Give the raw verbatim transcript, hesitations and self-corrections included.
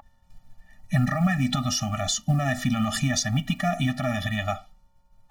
En Roma editó dos obras, una de filología semítica y otra de griega.